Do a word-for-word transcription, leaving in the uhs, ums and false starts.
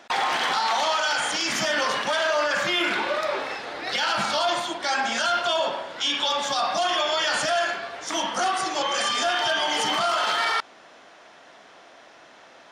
Ahora sí se los puedo decir. Ya soy su candidato y con su apoyo voy a ser su próximo presidente municipal.